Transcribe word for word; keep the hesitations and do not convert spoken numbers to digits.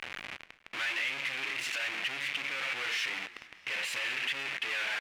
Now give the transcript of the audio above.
Mein Enkel ist ein tüchtiger Bursche. Er zählte der